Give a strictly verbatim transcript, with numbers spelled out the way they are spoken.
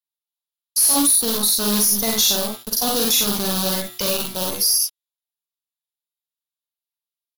Some schools were residential, but other children were day boys.